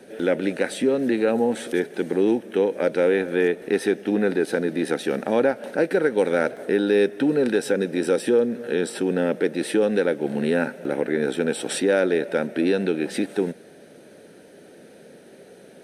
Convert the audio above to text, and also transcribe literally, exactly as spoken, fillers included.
la aplicación, digamos, de este producto a través de ese túnel de sanitización. Ahora, hay que recordar, el eh, túnel de sanitización es una petición de la comunidad. Las organizaciones sociales están pidiendo que exista un